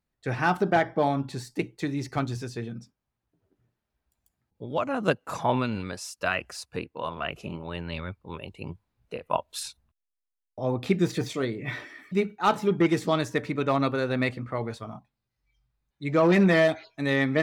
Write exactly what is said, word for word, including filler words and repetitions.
to have the backbone to stick to these conscious decisions. What are the common mistakes people are making when they're implementing DevOps? I'll keep this to three. The absolute biggest one is that people don't know whether they're making progress or not. You go in there and they're